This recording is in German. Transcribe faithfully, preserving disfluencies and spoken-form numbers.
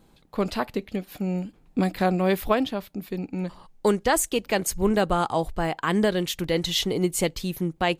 Kontakte knüpfen, man kann neue Freundschaften finden. Und das geht ganz wunderbar auch bei anderen studentischen Initiativen, bei